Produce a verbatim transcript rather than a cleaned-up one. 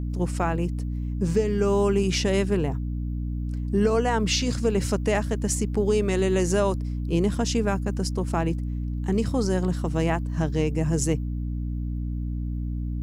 טרופלית ולא להישאב אליה. לא להמשיך ולפתח את הסיפורים אלה לזהות. הנה חשיבה קטסטרופלית. אני חוזר לחוויית הרגע הזה.